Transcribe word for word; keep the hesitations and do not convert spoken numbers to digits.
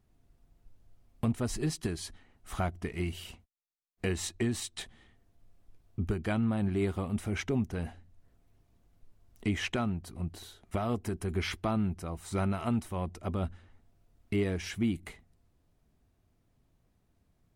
»Und was ist es?« fragte ich. »Es ist«, begann mein Lehrer und verstummte. Ich stand und wartete gespannt auf seine Antwort, aber er schwieg.